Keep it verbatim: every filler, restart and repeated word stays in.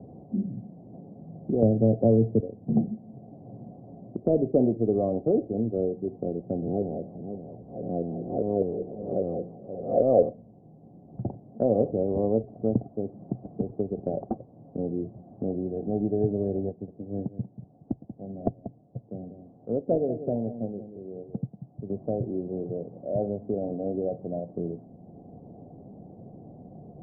Yeah, that, that was it. You tried to send it to the wrong person, but you tried to send it. I know, I know, I know, I know, I know, I know. Oh, okay. Well, let's let's let's, let's look at that. Maybe maybe there maybe there is a way to get this conversion on my thing. It looks like it was trying to send it to the to the site user, but I have a feeling maybe that's an outdated.